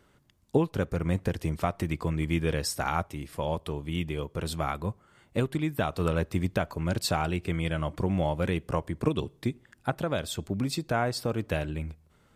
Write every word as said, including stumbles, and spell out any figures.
Oltre a permetterti infatti di condividere stati, foto, video per svago, è utilizzato dalle attività commerciali che mirano a promuovere i propri prodotti attraverso pubblicità e storytelling.